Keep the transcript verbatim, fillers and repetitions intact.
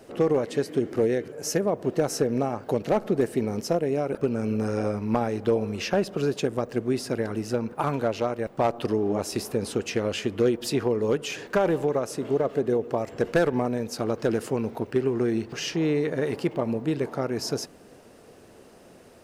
Autorul acestui proiect se va putea semna contractul de finanțare, iar până în mai două mii șaisprezece va trebui să realizăm angajarea patru asistenți sociali și doi psihologi, care vor asigura pe de o parte permanența la telefonul copilului și echipa mobile care să se